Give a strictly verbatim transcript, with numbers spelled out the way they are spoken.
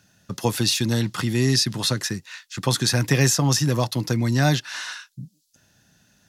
professionnel, privé. C'est pour ça que c'est, je pense que c'est intéressant aussi d'avoir ton témoignage.